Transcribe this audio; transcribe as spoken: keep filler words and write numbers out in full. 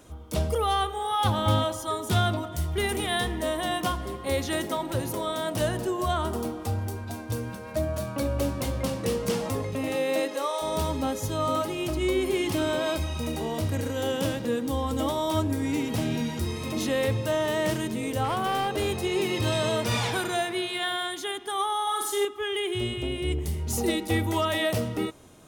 Crois-moi, sans amour, plus rien ne va, et j'ai tant besoin de toi. Et dans ma solitude, au creux de mon ennui, j'ai perdu l'habitude. Reviens, je t'en supplie, si tu voyais